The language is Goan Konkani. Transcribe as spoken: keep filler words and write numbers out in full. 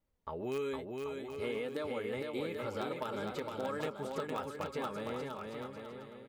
आवय हे येदें व्हडलें एक हजार पानांचें पोरणें पुस्तक वाचपाचें हांवें